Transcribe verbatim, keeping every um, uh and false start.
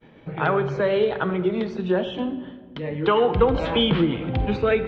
I would say, I'm gonna give you a suggestion. Yeah, don't don't speed read. Just like